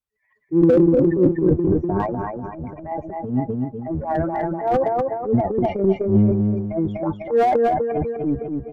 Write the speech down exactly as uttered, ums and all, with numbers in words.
related to size, capacity, environmental, electricity, and structural activity.